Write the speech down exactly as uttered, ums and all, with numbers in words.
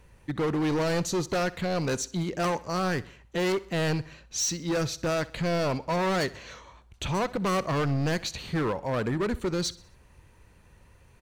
You go to eliances dot com. That's E L I A N C E S dot com. All right. Talk about our next hero. All right. Are you ready for this?